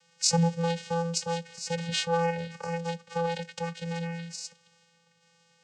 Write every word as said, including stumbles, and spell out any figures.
Some of my friends like to say before I like poetic documentaries.